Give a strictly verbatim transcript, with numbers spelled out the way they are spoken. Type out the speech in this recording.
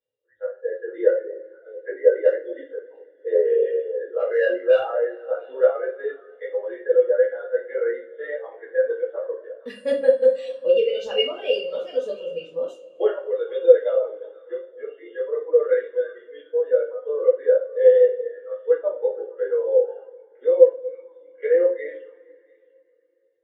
ese día, ese día a día que tú dices. Eh, la realidad es tan dura a veces que, como dice los de Arenas, hay que reírse aunque sea en defensa propia. Oye, pero ¿sabemos reírnos de nosotros mismos? Bueno, pues depende de cada uno. Yo, yo sí, yo procuro reírme de mí mismo y además todos los días. Eh, nos cuesta un poco, pero yo creo que es